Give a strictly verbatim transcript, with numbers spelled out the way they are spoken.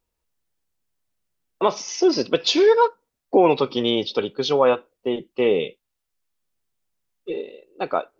まあ、そうですね。まあ、中学校の時にちょっと陸上はやっていて、えーなんか、